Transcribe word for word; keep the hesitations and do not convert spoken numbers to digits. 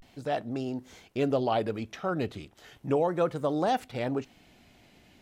does that mean in the light of eternity? Nor go to the left hand, which